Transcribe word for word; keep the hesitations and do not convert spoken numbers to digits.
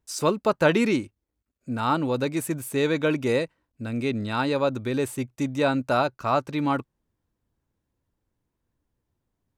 ಸ್ವಲ್ಪ ತಡೀರಿ! ನಾನ್ ಒದಗಿಸಿದ್ ಸೇವೆಗಳ್ಗೆ ನಂಗೆ ನ್ಯಾಯವಾದ್ ಬೆಲೆ ಸಿಗ್ತಿದ್ಯಾ ಅಂತ ಖಾತ್ರಿ ಮಾಡ್